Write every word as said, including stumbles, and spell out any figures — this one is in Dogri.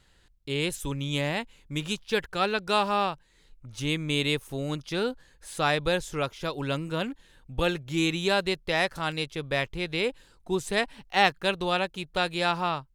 एह् सुनियै मिगी झटका लग्गा हा जे मेरे फोन च साइबर सुरक्षा लुआंघन बल्गेरिया दे तैह्‌खाने च बैठे दे कुसै हैकर द्वारा कीता गेआ हा।